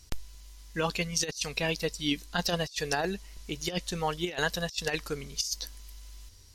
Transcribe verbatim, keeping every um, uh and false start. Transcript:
L'organisation caritative internationale est directement liée à l'Internationale communiste.